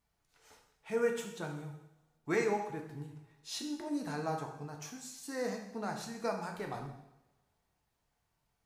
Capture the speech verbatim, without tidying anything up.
해외 출장이요? 왜요? 그랬더니 신분이 달라졌구나, 출세했구나 실감하게 만